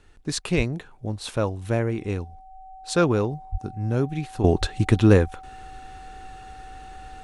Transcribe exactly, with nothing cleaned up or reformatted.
This king once fell very ill, so ill that nobody thought he could live.